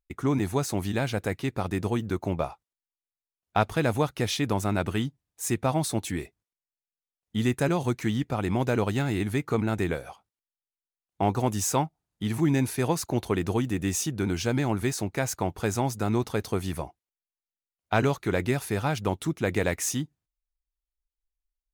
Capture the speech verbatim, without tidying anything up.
et clone et voit son village attaqué par des droïdes de combat. Après l'avoir caché dans un abri, ses parents sont tués. Il est alors recueilli par les Mandaloriens et élevé comme l'un des leurs. En grandissant, il voue une haine féroce contre les droïdes et décide de ne jamais enlever son casque en présence d'un autre être vivant. Alors que la guerre fait rage dans toute la galaxie,